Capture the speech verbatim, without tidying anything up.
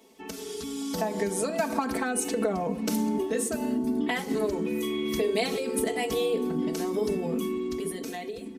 Dein gesunder Podcast to go. Listen and move. Für mehr Lebensenergie und innere Ruhe. Wir sind Maddie